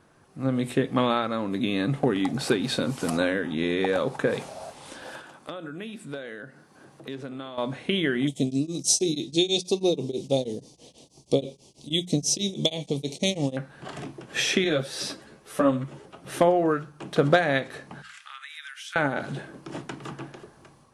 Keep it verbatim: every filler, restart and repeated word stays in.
Let me kick my light on again where you can see something there. Yeah, okay. Underneath there is a knob here. You can see it just a little bit there. But you can see the back of the camera shifts from forward to back on either side.